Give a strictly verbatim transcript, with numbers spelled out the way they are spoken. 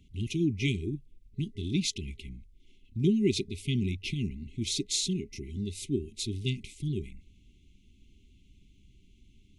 Not old Joe, not the least like him, nor is it the family Charon who sits solitary on the thwarts of that following.